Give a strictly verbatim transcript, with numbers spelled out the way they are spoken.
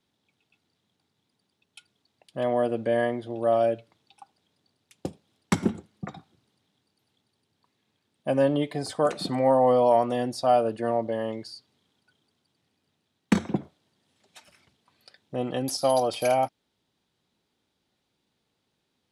and where the bearings will ride. And then you can squirt some more oil on the inside of the journal bearings. Then install the shaft.